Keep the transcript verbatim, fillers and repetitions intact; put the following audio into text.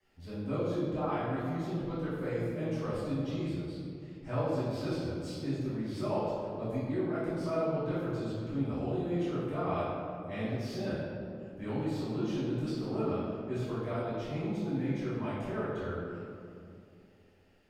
and those who die refusing to put their faith and trust in Jesus. Hell's existence is the result of the irreconcilable differences between the holy nature of God and its sin. The only solution to this dilemma is for God to change the nature of my character